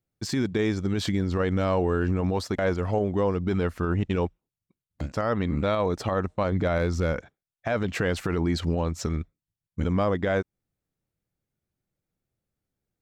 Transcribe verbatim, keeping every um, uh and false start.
you see the days of the Michigans right now where, you know, most of the guys are homegrown, have been there for, you know, time. And now it's hard to find guys that haven't transferred at least once. And I mean, the amount of guys